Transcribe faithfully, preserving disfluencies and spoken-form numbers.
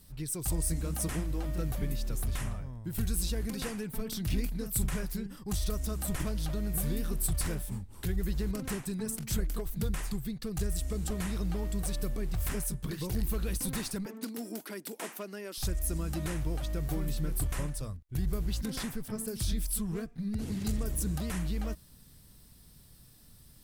Gehst aufs Haus in ganze Runde und dann bin ich das nicht mal. Wie fühlt es sich eigentlich an, den falschen Gegner zu battlen und statt hart zu punchen, dann ins Leere zu treffen? Klinge wie jemand, der den ersten Track aufnimmt. Du Winkler, der sich beim Jonglieren maut und sich dabei die Fresse bricht. Warum vergleichst du dich denn mit nem Urukai, du Opfer? Naja, schätze mal, die Lane brauch ich dann wohl nicht mehr zu kontern. Lieber hab ich ne schiefe Fast als schief zu rappen und niemals im Leben jemand